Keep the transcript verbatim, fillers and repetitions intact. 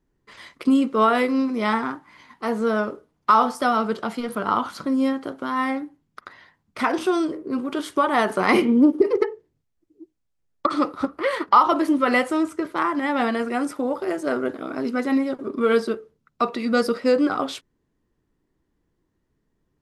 Kniebeugen, ja. Also Ausdauer wird auf jeden Fall auch trainiert dabei. Kann schon eine gute Sportart sein. Auch ein bisschen Verletzungsgefahr, ne? Weil wenn das ganz hoch ist, also also ich weiß ja nicht, ob, über so, ob du über so Hürden auch